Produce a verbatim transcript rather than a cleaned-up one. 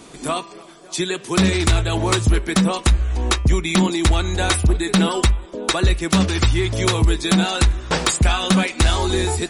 it up. Chile pule, in other words, rip it up. You the only one that's with it now. Baleke babe, you original. Style right now, Liz, hit